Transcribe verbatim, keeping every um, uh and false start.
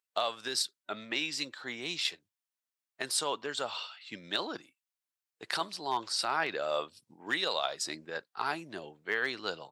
of this amazing creation. And so there's a humility that comes alongside of realizing that I know very little